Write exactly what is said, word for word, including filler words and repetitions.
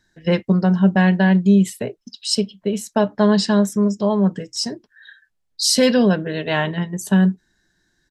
ve bundan haberdar değilse hiçbir şekilde ispatlama şansımız da olmadığı için şey de olabilir yani hani sen